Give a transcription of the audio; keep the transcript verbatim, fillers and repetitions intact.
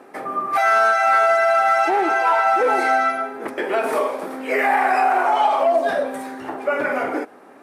Let's go. Yeah!